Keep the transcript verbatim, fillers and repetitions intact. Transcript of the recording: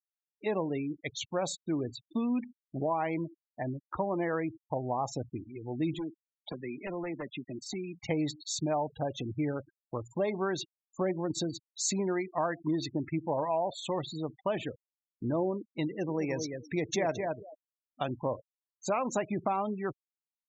Italy expressed through its food, wine, and culinary philosophy. It will lead you to the Italy that you can see, taste, smell, touch, and hear, where flavors, fragrances, scenery, art, music, and people are all sources of pleasure, known in Italy as piacere, unquote. Sounds like you found your